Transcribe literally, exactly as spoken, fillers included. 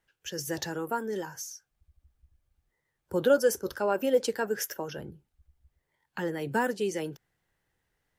przez zaczarowany las. Po drodze spotkała wiele ciekawych stworzeń, ale najbardziej zainteresowała